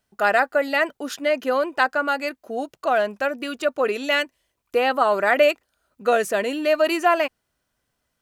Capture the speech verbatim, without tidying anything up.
सावकाराकडल्यान उश्णे घेवन ताका मागीर खूब कळंतर दिवचें पडिल्ल्यान ते वावराडेक गळसणिल्लेवरी जालें.